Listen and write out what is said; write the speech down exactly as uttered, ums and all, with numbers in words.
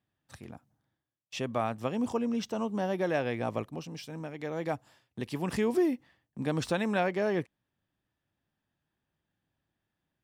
תחילה. שבה דברים יכולים להשתנות מהרגע להרגע, אבל כמו שמשתנים מהרגע להרגע לכיוון חיובי, הם גם משתנים להרגע להרגע.